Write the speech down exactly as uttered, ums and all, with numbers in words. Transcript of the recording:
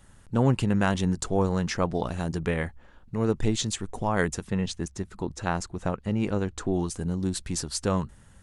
No one can imagine the toil and trouble I had to bear, nor the patience required to finish this difficult task without any other tools than a loose piece of stone.